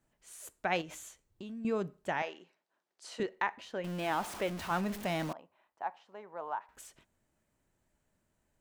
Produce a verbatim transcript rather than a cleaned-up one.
space in your day to actually now spend time with family, to actually relax.